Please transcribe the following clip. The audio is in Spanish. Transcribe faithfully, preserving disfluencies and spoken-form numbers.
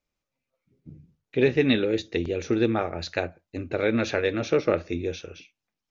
Crece en el oeste y al sur de Madagascar, en terrenos arenosos o arcillosos.